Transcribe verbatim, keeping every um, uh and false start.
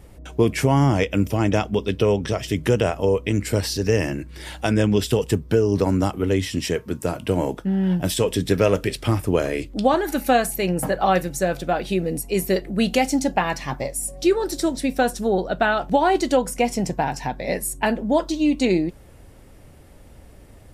We'll try and find out what the dog's actually good at or interested in, and then we'll start to build on that relationship with that dog mm. and start to develop its pathway. One of the first things that I've observed about humans is that we get into bad habits. Do you want to talk to me first of all about why do dogs get into bad habits and what do you do?